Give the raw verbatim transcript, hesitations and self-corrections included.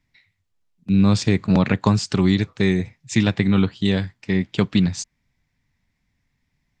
no sé, como reconstruirte, sí, la tecnología, ¿qué, qué opinas?